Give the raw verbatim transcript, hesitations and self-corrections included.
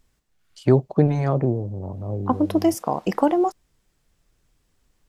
記憶にあるような内あ、本当で容。すか？行かれます？